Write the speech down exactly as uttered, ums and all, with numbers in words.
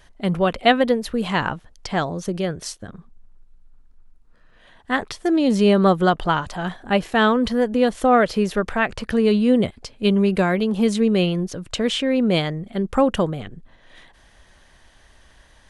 and what evidence we have tells against them. At the Museum of La Plata, I found that the authorities were practically a unit in regarding his remains of tertiary men and proto-men,